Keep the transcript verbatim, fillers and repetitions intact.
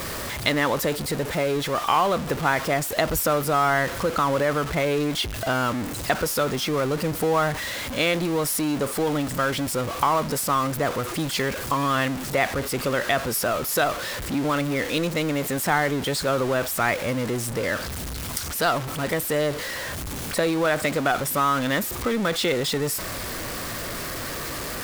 and that will take you to the page where all of the podcast episodes are. Click on whatever page, um, episode that you are looking for, and you will see the full-length versions of all of the songs that were featured on that particular episode. So if you want to hear anything in its entirety, just go to the website and it is there. So, like I said, tell you what I think about the song, and that's pretty much it. It's just